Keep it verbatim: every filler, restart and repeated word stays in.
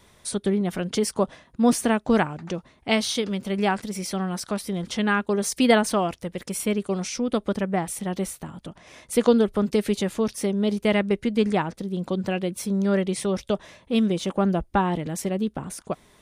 Sottolinea Francesco, mostra coraggio, esce mentre gli altri si sono nascosti nel cenacolo, sfida la sorte perché se riconosciuto potrebbe essere arrestato. Secondo il pontefice forse meriterebbe più degli altri di incontrare il Signore risorto e invece quando appare la sera di Pasqua